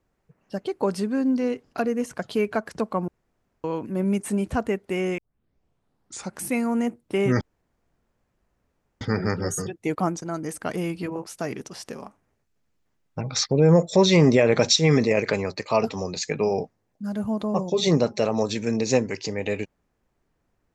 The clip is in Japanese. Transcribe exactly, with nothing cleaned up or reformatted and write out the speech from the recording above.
じゃあ結構自分で、あれですか、計画とかも綿密に立てて、作戦を練ってうん。営業するっていう感じなんですか、営業スタイルとしては。なんかそれも個人でやるかチームでやるかによって変わるあ、と思うんですけど、なるほまあ、ど。個人だったらもう自分で全部決めれる